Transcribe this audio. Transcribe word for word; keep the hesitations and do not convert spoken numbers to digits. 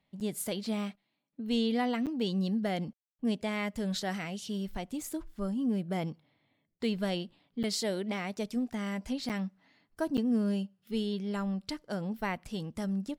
dịch xảy ra. Vì lo lắng bị nhiễm bệnh, người ta thường sợ hãi khi phải tiếp xúc với người bệnh. Tuy vậy, lịch sử đã cho chúng ta thấy rằng có những người vì lòng trắc ẩn và thiện tâm giúp